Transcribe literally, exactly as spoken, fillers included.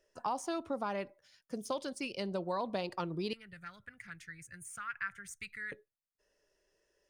Also provided consultancy in the World Bank on reading in developing countries and sought after speaker